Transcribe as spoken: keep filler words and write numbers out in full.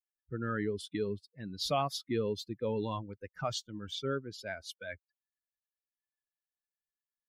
entrepreneurial skills and the soft skills that go along with the customer service aspect.